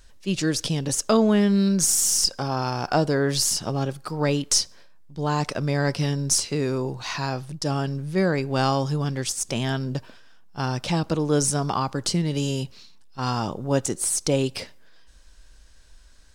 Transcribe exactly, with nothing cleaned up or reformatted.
Features Candace Owens, uh, others, a lot of great Black Americans who have done very well, who understand uh, capitalism, opportunity, uh, what's at stake.